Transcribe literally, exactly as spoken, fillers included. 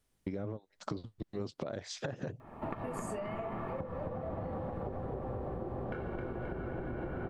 Brigava muito com os meus pais. Pois é.